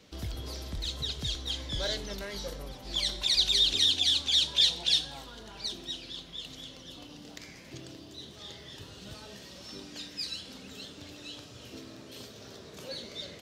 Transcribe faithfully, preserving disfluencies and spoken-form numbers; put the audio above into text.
नहीं कर रहा हूँ।